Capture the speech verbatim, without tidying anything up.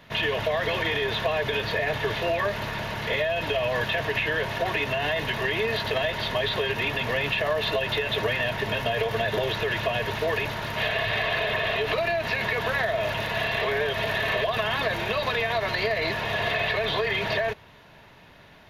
Geo Fargo, it is five minutes after four, and our temperature at forty-nine degrees. Tonight, some isolated evening rain showers, slight chance of rain after midnight. Overnight lows thirty-five to forty. Yabuna to Cabrera with one on and nobody out on the eighth. Twins leading ten.